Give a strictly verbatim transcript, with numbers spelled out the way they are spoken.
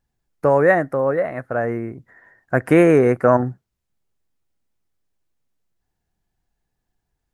Todo bien, todo bien, Efraín. Aquí con